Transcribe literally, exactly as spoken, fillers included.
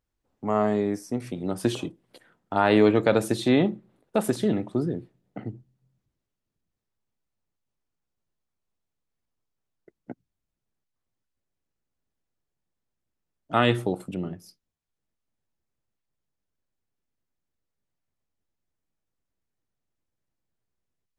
Mas, enfim, não assisti. Aí hoje eu quero assistir. Tá assistindo, inclusive? Ai, fofo demais.